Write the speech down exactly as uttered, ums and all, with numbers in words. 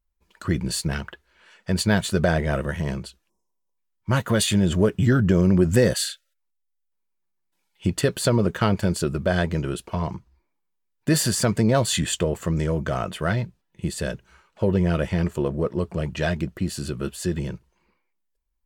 Credence snapped, and snatched the bag out of her hands. "My question is what you're doing with this." He tipped some of the contents of the bag into his palm. "This is something else you stole from the old gods, right?" he said, holding out a handful of what looked like jagged pieces of obsidian.